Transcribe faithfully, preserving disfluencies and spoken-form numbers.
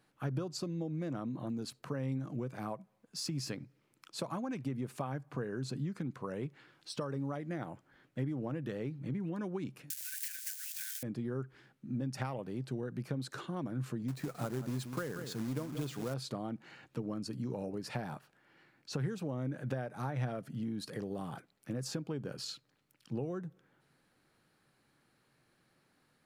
I build some momentum on this praying without ceasing. So I want to give you five prayers that you can pray starting right now. Maybe one a day, maybe one a week. Into your mentality to where it becomes common for you to utter these prayers. So you don't just rest on the ones that you always have. So here's one that I have used a lot, and it's simply this. Lord,